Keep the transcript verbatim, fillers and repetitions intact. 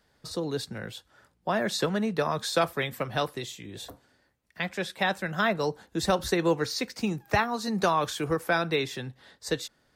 So listeners, why are so many dogs suffering from health issues? Actress Katherine Heigl, who's helped save over sixteen thousand dogs through her foundation, said